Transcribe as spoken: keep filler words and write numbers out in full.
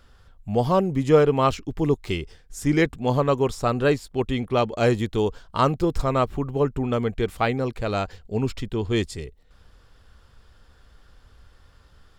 মহান বিজয়ের মাস উপলক্ষে সিলেট মহানগর সানরাইজ স্পোর্টিং ক্লাব আয়োজিত আন্তঃথানা ফুটবল টুর্নামেন্টের ফাইনাল খেলা অনুষ্ঠিত হয়েছে